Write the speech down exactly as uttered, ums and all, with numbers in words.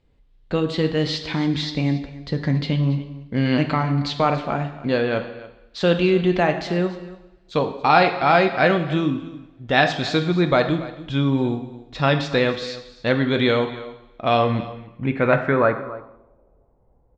go to this timestamp to continue, mm. like on Spotify. Yeah, yeah. So do you do that too? So I I, I don't do that specifically, but I do do timestamps every video, um, because I feel like